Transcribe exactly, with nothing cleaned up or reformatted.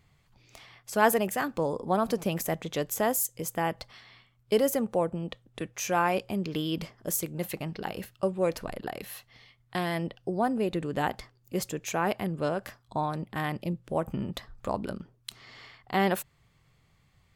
So as an example, one of the things that Richard says is that it is important to try and lead a significant life, a worthwhile life. And one way to do that is to try and work on an important problem. And of